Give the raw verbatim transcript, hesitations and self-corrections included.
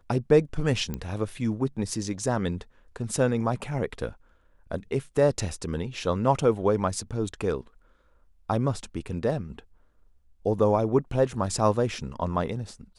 I beg permission to have a few witnesses examined concerning my character, and if their testimony shall not overweigh my supposed guilt, I must be condemned, although I would pledge my salvation on my innocence."